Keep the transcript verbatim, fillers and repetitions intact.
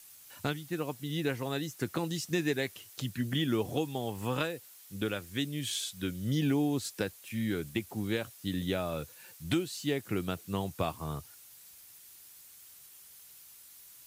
Invité d'Europe Midi, la journaliste Candice Nedelec, qui publie le roman vrai de la Vénus de Milo, statue découverte il y a deux siècles maintenant par un